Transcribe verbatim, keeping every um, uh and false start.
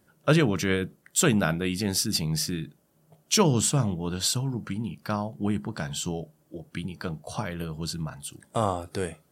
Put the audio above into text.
而且我觉得最难的一件事情是，就算我的收入比你高，我也不敢说我比你更快乐或是满足啊。对，